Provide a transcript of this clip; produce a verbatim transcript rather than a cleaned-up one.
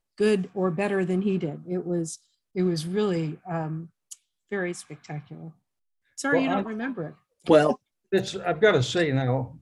good or better than he did. It was, it was really um, very spectacular. Sorry, well, you don't I, remember it. Well, it's, I've got to say now,